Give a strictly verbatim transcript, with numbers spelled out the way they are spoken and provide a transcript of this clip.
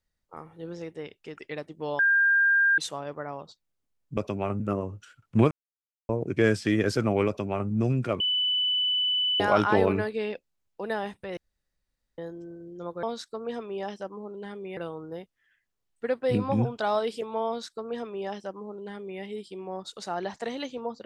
Ah, yo pensé que, te- que te- era tipo muy suave para vos. Va a tomar, no. Bueno, que sí, ese no vuelvo a tomar nunca o Ya, hay uno alcohol. que una vez pedí, en- no me acuerdo, con mis amigas, estamos con unas amigas, ¿dónde? Pero pedimos Ujú. un trago, dijimos con mis amigas, estamos con unas amigas y dijimos, o sea, las tres elegimos